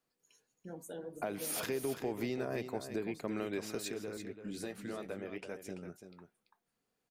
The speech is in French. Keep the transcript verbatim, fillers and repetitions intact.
Alfredo Povina est considéré comme l'un des sociologues les plus influents d'Amérique latine.